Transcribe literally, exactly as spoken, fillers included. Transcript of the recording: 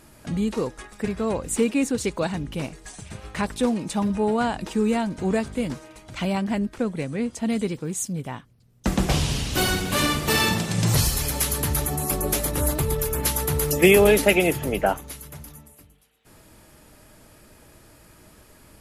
미국 그리고 세계 소식과 함께 각종 정보와 교양, 오락 등 다양한 프로그램을 전해드리고 있습니다. 브이오에이 세계뉴스입니다.